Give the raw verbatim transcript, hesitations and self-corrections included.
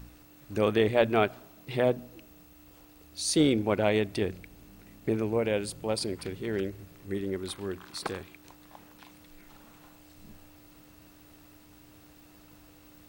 though they had not had seen what I had did. May the Lord add his blessing to the hearing, reading of his word this day.